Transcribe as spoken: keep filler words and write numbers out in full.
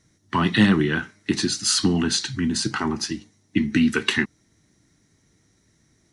By area, it is the smallest municipality in Beaver County.